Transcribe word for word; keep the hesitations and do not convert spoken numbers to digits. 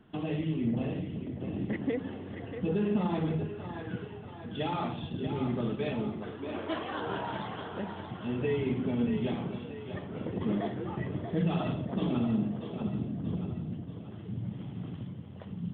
They usually win. So this time, Josh is going to be Brother Ben. And Dave's going to be Josh. Here's how someone